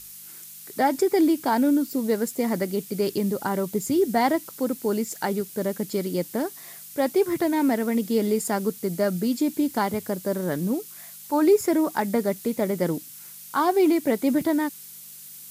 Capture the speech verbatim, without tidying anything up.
ರಾಜ್ಯದಲ್ಲಿ ಕಾನೂನು ಸುವ್ಯವಸ್ಥೆ ಹದಗೆಟ್ಟಿದೆ ಎಂದು ಆರೋಪಿಸಿ ಬ್ಯಾರಕ್ಪುರ್ ಪೊಲೀಸ್ ಆಯುಕ್ತರ ಕಚೇರಿಯತ್ತ ಪ್ರತಿಭಟನಾ ಮೆರವಣಿಗೆಯಲ್ಲಿ ಸಾಗುತ್ತಿದ್ದ ಬಿಜೆಪಿ ಕಾರ್ಯಕರ್ತರನ್ನು ಪೊಲೀಸರು ಅಡ್ಡಗಟ್ಟಿ ತಡೆದರು. ಆ ವೇಳೆ ಪ್ರತಿಭಟನಾ